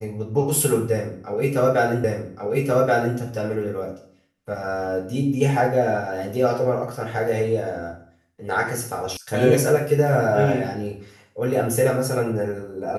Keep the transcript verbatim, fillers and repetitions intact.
وتبص لقدام، او ايه توابع اللي انت او ايه توابع اللي انت بتعمله دلوقتي. فدي دي حاجه يعني، دي يعتبر اكتر حاجه هي انعكست على الشغل. خليني اسالك كده، امم يعني قول لي امثله مثلا